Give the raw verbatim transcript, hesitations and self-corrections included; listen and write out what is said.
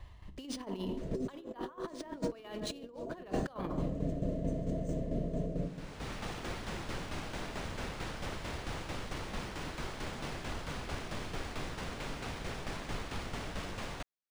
ती झाली आणि दहा हजार रुपयांची रोख रक्कम